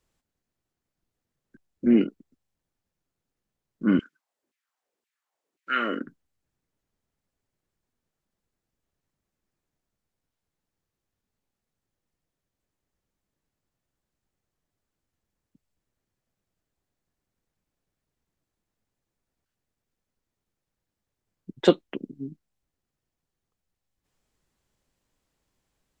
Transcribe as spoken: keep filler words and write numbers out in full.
うん、うん、うん、ちょっと、